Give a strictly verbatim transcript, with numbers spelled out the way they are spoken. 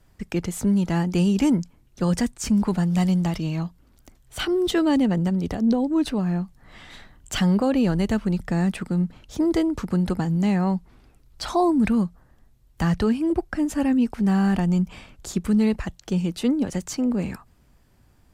듣게 됐습니다. 내일은 여자친구 만나는 날이에요. 삼 주 만에 만납니다. 너무 좋아요. 장거리 연애다 보니까 조금 힘든 부분도 많나요. 처음으로 나도 행복한 사람이구나 라는 기분을 받게 해준 여자친구예요.